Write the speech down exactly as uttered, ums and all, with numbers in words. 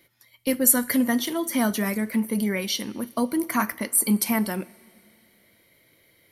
It was of conventional taildragger configuration with open cockpits in tandem.